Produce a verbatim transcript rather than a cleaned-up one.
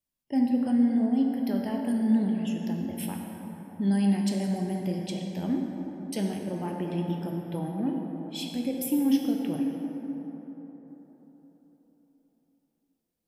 Pentru că noi câteodată nu-l ajutăm de fapt. Noi în acele momente îl certăm, cel mai probabil ridicăm tonul și pedepsim mușcătura.